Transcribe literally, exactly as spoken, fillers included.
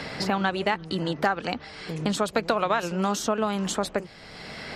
sea una vida imitable en su aspecto global, no solo en su aspecto